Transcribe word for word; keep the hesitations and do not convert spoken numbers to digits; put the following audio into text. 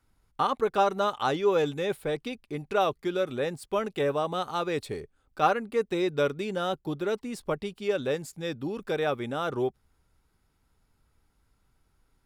આ પ્રકારના આઈઓએલને phakic intraocular lens પણ કહેવામાં આવે છે કારણ કે તે દર્દીના કુદરતી સ્ફટિકીય લેન્સને દૂર કર્યા વિના રોપણ કરે છે.